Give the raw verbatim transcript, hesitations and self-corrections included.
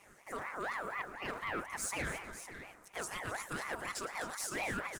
Is that